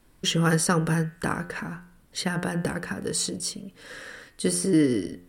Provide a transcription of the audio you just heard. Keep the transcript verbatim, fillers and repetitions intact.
不喜欢上班打卡下班打卡的事情，就是